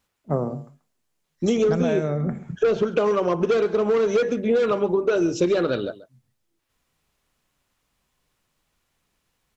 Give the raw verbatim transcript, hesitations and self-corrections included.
நீங்க வந்து சொல்லிட்டாலும் நம்ம அப்படிதான் இருக்கிறோமோ ஏத்துக்கிட்டீங்கன்னா நமக்கு வந்து அது சரியானதல்ல.